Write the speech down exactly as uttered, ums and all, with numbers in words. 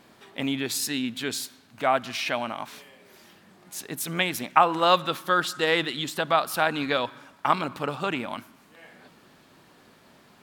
and you just see just God just showing off. It's, it's amazing. I love the first day that you step outside and you go, I'm going to put a hoodie on.